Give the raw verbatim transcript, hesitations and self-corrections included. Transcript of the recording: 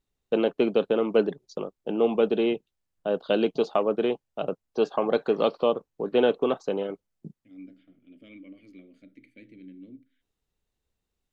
انك تقدر تنام بدري. مثلا النوم بدري هتخليك تصحى بدري، هتصحى مركز اكتر، والدنيا هتكون احسن يعني. عندك حق، انا فعلا بلاحظ لو اخدت كفايتي من النوم